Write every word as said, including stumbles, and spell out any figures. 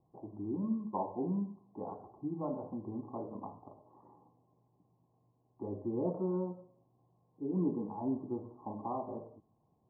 Problem, warum der Aktiva das in dem Fall gemacht hat. Der wäre ohne den Eingriff vom Fahrrad